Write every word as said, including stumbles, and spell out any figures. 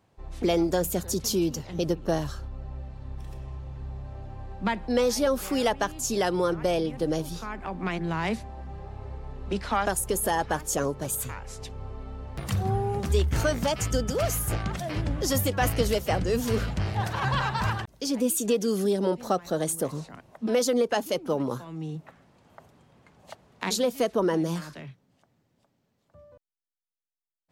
pleine d'incertitude et de peur. Mais j'ai enfoui la partie la moins belle de ma vie, parce que ça appartient au passé. Des crevettes d'eau douce? Je sais pas ce que je vais faire de vous. J'ai décidé d'ouvrir mon propre restaurant, mais je ne l'ai pas fait pour moi. Je l'ai fait pour ma mère.